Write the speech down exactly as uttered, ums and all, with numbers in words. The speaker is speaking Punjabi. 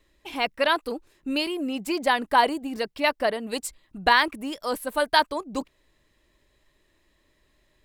ਹੈਕਰਾਂ ਤੋਂ ਮੇਰੀ ਨਿੱਜੀ ਜਾਣਕਾਰੀ ਦੀ ਰੱਖਿਆ ਕਰਨ ਵਿੱਚ ਬੈਂਕ ਦੀ ਅਸਫ਼ਲਤਾ ਤੋਂ ਦੁਖੀ